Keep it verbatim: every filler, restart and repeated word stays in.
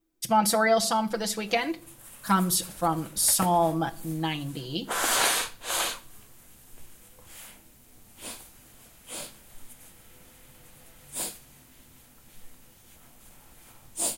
Sponsorial psalm for this weekend comes from Psalm ninety.